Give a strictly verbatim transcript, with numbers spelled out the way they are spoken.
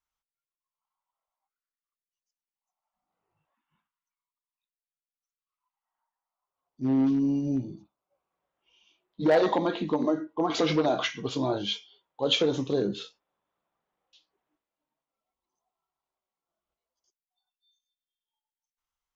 Hum. E aí, como é que, como é, como é que são os bonecos para personagens? Qual a diferença entre eles?